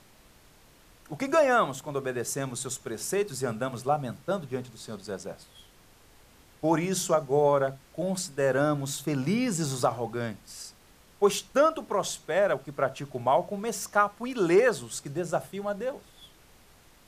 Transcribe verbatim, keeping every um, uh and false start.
O que ganhamos quando obedecemos seus preceitos e andamos lamentando diante do Senhor dos Exércitos? Por isso agora consideramos felizes os arrogantes, pois tanto prospera o que pratica o mal, como escapam ilesos que desafiam a Deus.